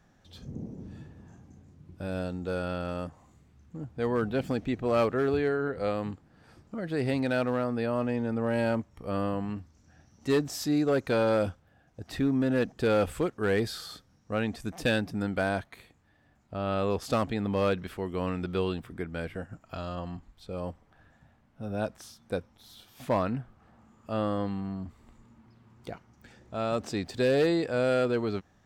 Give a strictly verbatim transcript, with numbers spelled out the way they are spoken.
And uh, there were definitely people out earlier, um, largely hanging out around the awning and the ramp. Um, did see like a, a two-minute uh, foot race running to the tent and then back, uh, a little stomping in the mud before going in the building for good measure. Um, so uh, that's that's fun. Um, yeah. Uh, let's see. Today uh, there was a